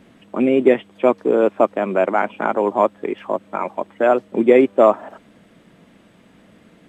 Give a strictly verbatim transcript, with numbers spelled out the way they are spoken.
A négyest csak szakember vásárolhat és használhat fel. Ugye itt a